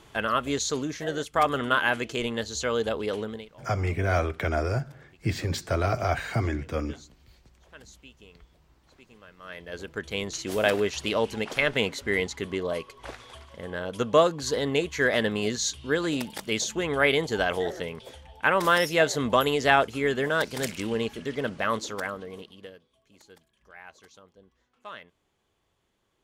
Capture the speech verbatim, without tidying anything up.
an obvious solution to this problem, and I'm not advocating necessarily that we eliminate all. Emigra al Canadà i s'instal·la a Hamilton. Just kind of speaking, speaking my mind as it pertains to what I wish the ultimate camping experience could be like. And uh, the bugs and nature enemies, really, they swing right into that whole thing. I don't mind if you have some bunnies out here. They're not going to do anything. They're going to bounce around. They're going to eat a piece of grass or something. Fine.